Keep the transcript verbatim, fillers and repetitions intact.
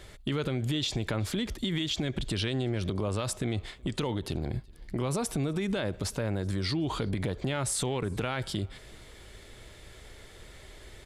И в этом вечный конфликт и вечное притяжение между глазастыми и трогательными. Глазастым надоедает постоянная движуха, беготня, ссоры, драки.